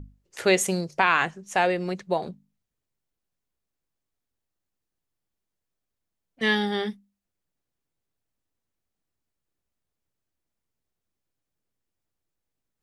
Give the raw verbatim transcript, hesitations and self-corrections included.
Foi assim, pá, sabe? Muito bom. Aham.